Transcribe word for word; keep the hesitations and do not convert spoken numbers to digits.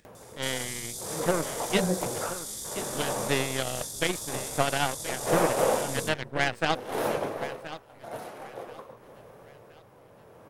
a turf hit, hit with the uh, bases cut out and then a grass out.